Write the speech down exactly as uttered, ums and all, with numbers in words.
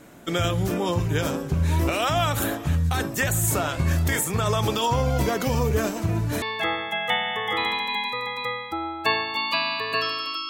у моря. Ах, Одесса, ты знала много горя.